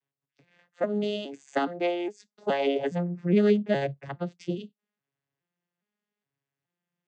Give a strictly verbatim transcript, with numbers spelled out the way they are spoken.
For me, some days play is a really good cup of tea.